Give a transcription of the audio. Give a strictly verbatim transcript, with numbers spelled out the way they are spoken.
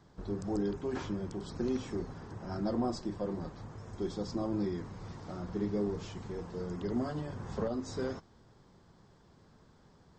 Более точно эту встречу нормандский формат. То есть основные переговорщики — это Германия, Франция.